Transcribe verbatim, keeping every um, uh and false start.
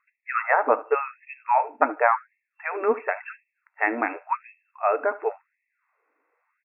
do giá vật tư phân bón tăng cao, thiếu nước sản xuất, hạn mặn quanh ở các vùng